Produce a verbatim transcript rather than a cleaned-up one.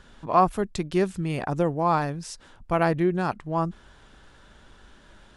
have offered to give me other wives, but I do not want